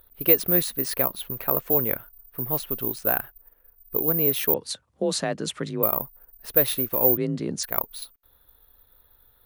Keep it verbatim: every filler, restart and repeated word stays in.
He gets most of his scouts from California, from hospitals there, but when he is short, horsehair does pretty well, especially for old Indian scalps.